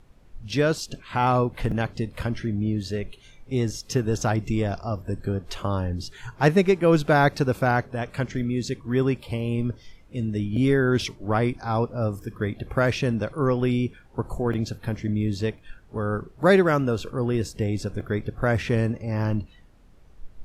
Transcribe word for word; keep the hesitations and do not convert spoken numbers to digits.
just how connected country music is to this idea of the good times. I think it goes back to the fact that country music really came in the years right out of the Great Depression. The early recordings of country music were right around those earliest days of the Great Depression, and